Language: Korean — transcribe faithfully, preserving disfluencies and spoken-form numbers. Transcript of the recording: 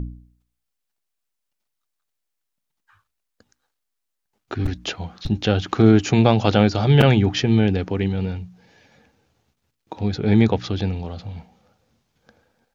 그쵸. 진짜 그 중간 과정에서 한 명이 욕심을 내버리면은 거기서 의미가 없어지는 거라서.